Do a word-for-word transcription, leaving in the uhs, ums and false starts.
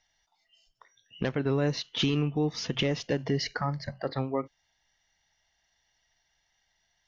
Nevertheless, Gene Wolfe suggests that this concept doesn't work.